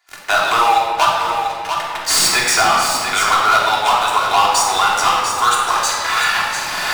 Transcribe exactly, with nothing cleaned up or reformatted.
That little button sticks out. Because remember that little button is what locks the lens on in the first place.